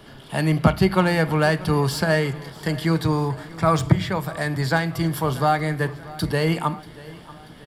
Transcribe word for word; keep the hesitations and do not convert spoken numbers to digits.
And in particular, I would like to say thank you to Klaus Bischoff and design team Volkswagen that today I'm